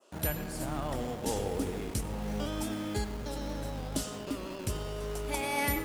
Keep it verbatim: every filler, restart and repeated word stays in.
tránh sao bồi hẹn